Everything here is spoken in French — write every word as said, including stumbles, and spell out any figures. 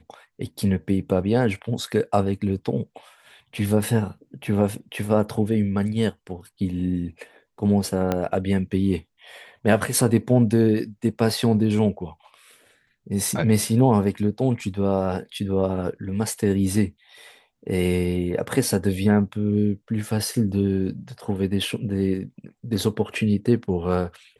et qui ne paye pas bien, je pense qu'avec le temps, tu vas faire, tu vas, tu vas trouver une manière pour qu'il commence à, à bien payer. Mais après, ça dépend de, des passions des gens, quoi. Et si- Ouais. mais sinon, avec le temps, tu dois, tu dois le masteriser. Et après, ça devient un peu plus facile de, de trouver des, cho- des, des opportunités pour, euh,